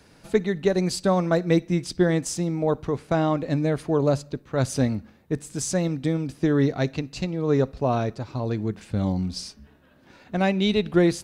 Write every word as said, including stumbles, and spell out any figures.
Figured getting stoned might make the experience seem more profound and therefore less depressing. It's the same doomed theory I continually apply to Hollywood films. And I needed Grace